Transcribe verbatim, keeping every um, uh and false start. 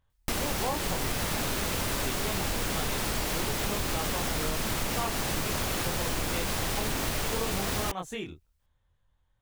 নাছিল।